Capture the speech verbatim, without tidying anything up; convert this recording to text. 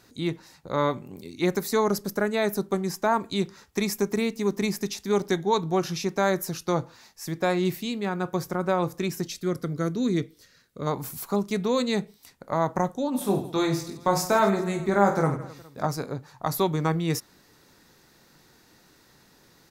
И, э, и это все распространяется вот по местам. И триста третий — триста четвёртый год, больше считается, что святая Ефимия, она пострадала в триста четвёртом году. И э, в Халкидоне э, проконсул, то есть поставленный императором ос, особый наместник,